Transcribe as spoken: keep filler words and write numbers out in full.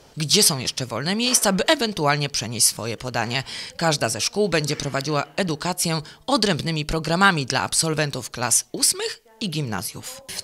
gdzie są jeszcze wolne miejsca, by ewentualnie przenieść swoje podanie. Każda ze szkół będzie prowadziła edukację odrębnymi programami dla absolwentów klas ósmych i gimnazjów.